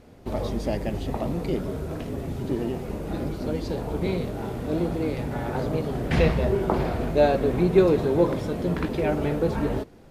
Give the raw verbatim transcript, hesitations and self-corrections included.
Dapat selesaikan secepat mungkin. Itu saja. Sorry sir, today uh, earlier today uh, Azmin said that the the video is the work of certain P K R members with